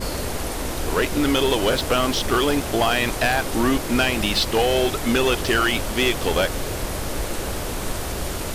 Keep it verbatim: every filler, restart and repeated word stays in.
Right in the middle of westbound Sterling line at Route ninety, stalled military vehicle. That